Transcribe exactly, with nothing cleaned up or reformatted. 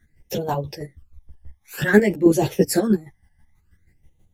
astronauty. Franek był zachwycony.